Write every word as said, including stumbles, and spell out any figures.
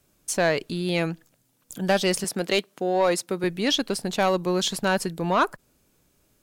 И даже если смотреть по эс пэ бэ бирже, то сначала было шестнадцать бумаг,